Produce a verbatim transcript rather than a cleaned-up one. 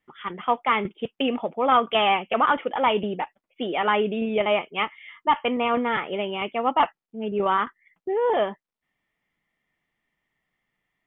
ำคัญเท่ากันคิดธีมของพวกเราแกแกว่าเอาชุดอะไรดีแบบสีอะไรดีอะไรอย่างเงี้ยแบบเป็นแนวไหนอะไรเงี้ยแกว่าแบบไงดีวะเออ